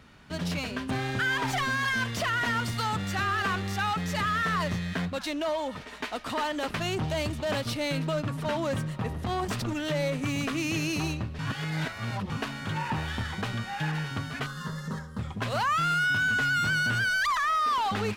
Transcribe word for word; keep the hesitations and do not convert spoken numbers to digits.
The chain. I'm tired, I'm tired, I'm so tired, I'm so tired. But you know, according to faith, things better change, boy, before it's, before it's too late. Oh, we